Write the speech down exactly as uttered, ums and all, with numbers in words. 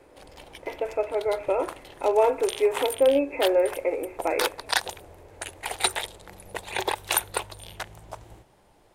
As a photographer, I want to feel constantly challenged and inspired.